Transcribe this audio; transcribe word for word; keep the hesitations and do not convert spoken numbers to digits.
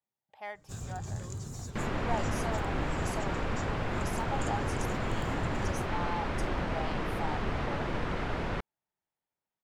compared to your hurts. Right, so, so somebody else's pain does not take away from your